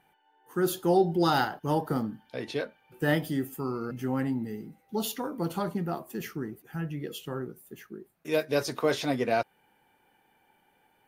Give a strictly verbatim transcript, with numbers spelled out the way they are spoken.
Chris Goldblatt, welcome. Hey, Chip. Thank you for joining me. Let's start by talking about Fish Reef. How did you get started with Fish Reef? Yeah, that's a question I get asked